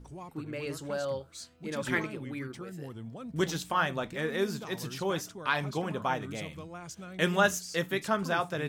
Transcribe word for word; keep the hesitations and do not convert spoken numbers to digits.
we may as well, you know, kind of get weird with it. Which is fine. Like, it is, it's a choice. I'm going to buy the game. Unless, if it comes out that it